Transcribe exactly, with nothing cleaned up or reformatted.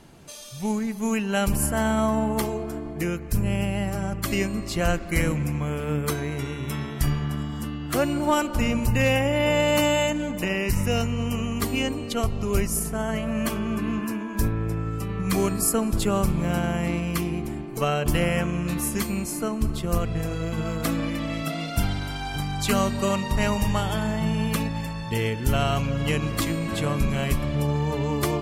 Vui vui làm sao được nghe tiếng cha kêu mời, hân hoan tìm đến để dâng hiến cho tuổi xanh, muốn sống cho Ngài và đem sức sống cho đời, cho con theo mãi để làm nhân chứng cho Ngài thôi.